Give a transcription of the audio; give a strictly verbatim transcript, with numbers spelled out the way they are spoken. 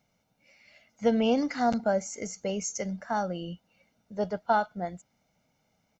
The main campus is based in Cali, the department.